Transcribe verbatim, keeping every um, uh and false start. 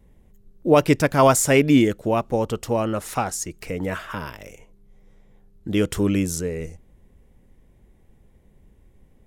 wakitaka wasaidie kuwapa watoto wao nafasi Kenya High. Ndio tuulize,